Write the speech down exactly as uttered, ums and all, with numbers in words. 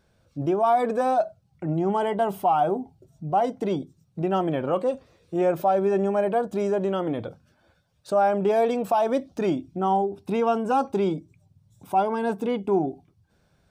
Divide the numerator five by three, denominator. Okay, here five is the numerator, three is the denominator. So I am dividing five with three. Now three ones are three, five minus three, two.